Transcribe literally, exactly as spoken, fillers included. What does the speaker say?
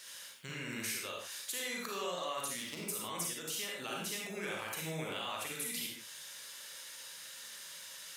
嗯，是的，这个呃举亭子芒节的天蓝天公园还是天公园啊，这个具体